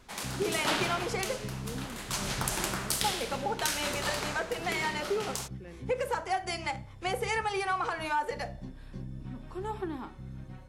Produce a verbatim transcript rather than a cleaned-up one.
කියලා එන කියනවා මිෂේල්ට. මේක මොහොත මේ ගෙදර ජීවත් වෙන්න යා නැති වුණා. එක සතයක් දෙන්නේ නැහැ. මේ සේරම ලියනවා මහලු නිවාසෙට. කොනෝනා